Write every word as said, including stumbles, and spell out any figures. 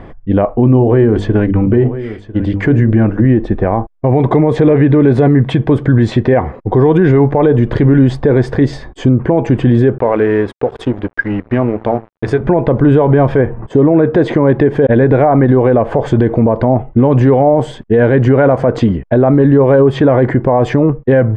Il a honoré euh, Cédric Doumbé, il dit que du bien de lui, et cetera. Avant de commencer la vidéo, les amis, petite pause publicitaire. Donc aujourd'hui, je vais vous parler du Tribulus terrestris. C'est une plante utilisée par les sportifs depuis bien longtemps. Et cette plante a plusieurs bienfaits. Selon les tests qui ont été faits, elle aiderait à améliorer la force des combattants, l'endurance et elle réduirait la fatigue. Elle améliorerait aussi la récupération et elle